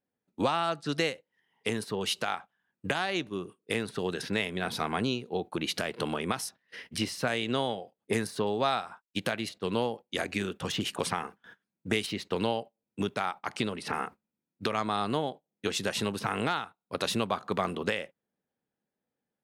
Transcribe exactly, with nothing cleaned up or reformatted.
ワーズで演奏したライブ演奏をですね、皆様にお送りしたいと思います。実際の演奏はギタリストの柳生俊彦さん、ベーシストの牟田明則さん、ドラマーの吉田忍さんが私のバックバンドで、